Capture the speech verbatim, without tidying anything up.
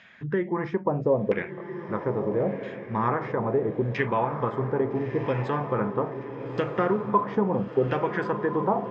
तर एकोणीसशे पंचावन्न पर्यंत लक्षात असू द्या, महाराष्ट्रामध्ये एकोणीसशे बावन्न पासून तर एकोणीसशे पंचावन्न पर्यंत सत्तारूढ पक्ष म्हणून कोणता पक्ष सत्तेत होता?